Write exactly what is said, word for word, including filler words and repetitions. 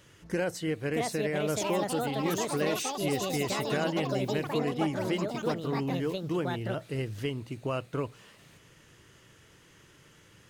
Grazie per Grazie essere per all'ascolto essere di News Flash di S B S Italian di mercoledì ventiquattro luglio duemilaventiquattro.